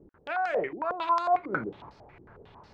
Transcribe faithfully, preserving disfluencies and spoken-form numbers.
Hey, what happened?